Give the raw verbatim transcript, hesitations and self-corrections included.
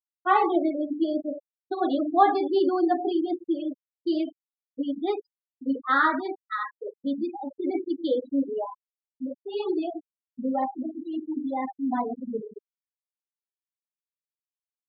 hydrogen in case of sodium. What did we do in the previous case? case? We did, we added acid. We did acidification reaction. The same way, do acidification reaction by elimination.